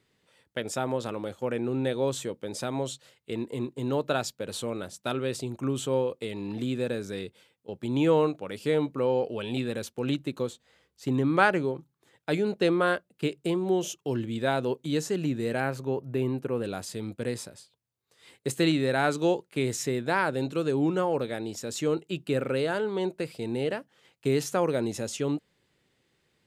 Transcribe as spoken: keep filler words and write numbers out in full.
Pensamos a lo mejor en un negocio, pensamos en, en, en otras personas, tal vez incluso en líderes de opinión, por ejemplo, o en líderes políticos. Sin embargo, hay un tema que hemos olvidado y es el liderazgo dentro de las empresas. Este liderazgo que se da dentro de una organización y que realmente genera que esta organización